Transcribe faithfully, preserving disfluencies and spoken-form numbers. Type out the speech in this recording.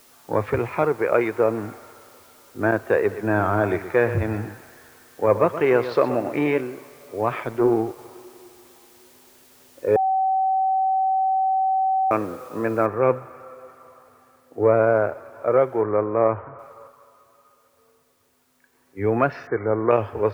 وفي الحرب أيضا مات ابنا عالي الكاهن، وبقي صموئيل وحده من الرب ورجل الله يمثل الله